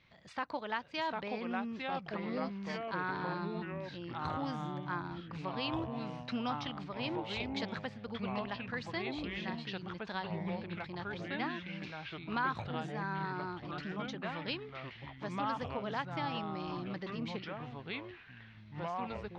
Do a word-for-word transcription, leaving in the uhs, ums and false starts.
עשה קורלציה בין כמות אחוז הגברים, תמונות של גברים, כשאת מחפשת בגוגל את המילה person, שהיא מילה שהיא ניטרלית מבחינת המילה, מה אחוז התמונות של גברים, ועשו לזה קורלציה עם מדדים של ועשו לזה